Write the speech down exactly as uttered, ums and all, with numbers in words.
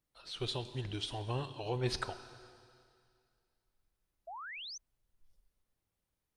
soixante mille deux cent vingt Romescan.